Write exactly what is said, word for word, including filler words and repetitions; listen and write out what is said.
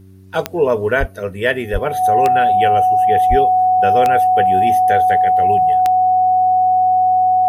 Ha col·laborat al Diari de Barcelona i a l'Associació de Dones Periodistes de Catalunya.